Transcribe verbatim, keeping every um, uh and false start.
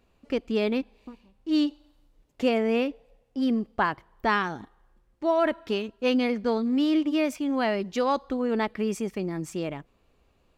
que tiene y quedé impactada porque en el dos mil diecinueve yo tuve una crisis financiera.